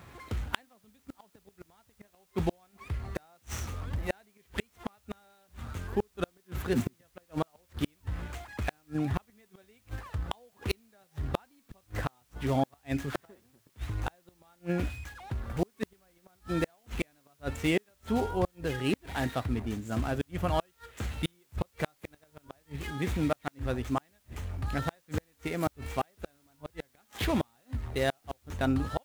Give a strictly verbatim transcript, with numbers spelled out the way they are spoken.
einfach so ein bisschen aus der Problematik herausgeboren, dass ja die Gesprächspartner kurz- oder mittelfristig ja vielleicht auch mal ausgehen, ähm, habe ich mir jetzt überlegt, auch in das Buddy-Podcast-Genre einzusteigen. Also man holt sich immer jemanden, der auch gerne was erzählt dazu und redet einfach mit ihm zusammen. Also die von euch, die Podcast generell hören, weiß ich, wissen wahrscheinlich, was ich meine. Das heißt, wir werden jetzt hier immer zu zweit sein und mein heutiger Gast schon mal, der auch dann